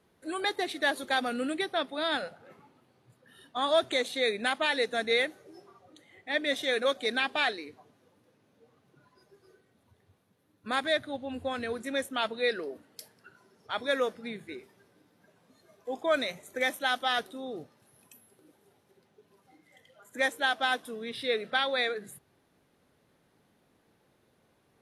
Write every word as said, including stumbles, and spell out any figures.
Nous mettons chita sous caméra, nous nous gettons prendre. En ok chérie, n'a pas parlé, attendez. Eh bien chérie, ok, n'a pas parlé. Ma vais écrire pour me connaître, ou dis-moi si ma brelo. Ma brelo privé. Vous connaissez, stress là partout. Stress là partout, oui chérie, pas ouais.